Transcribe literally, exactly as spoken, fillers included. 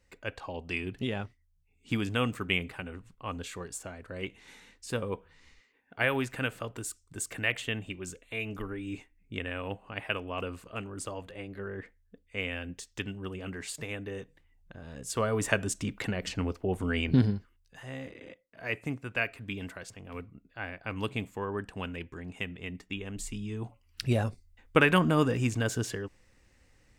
a tall dude. Yeah. He was known for being kind of on the short side, right? So I always kind of felt this this connection. He was angry, you know. I had a lot of unresolved anger and didn't really understand it. Uh, so I always had this deep connection with Wolverine. Mm-hmm. I, I think that that could be interesting. I would. I, I'm looking forward to when they bring him into the M C U. Yeah. But I don't know that he's necessarily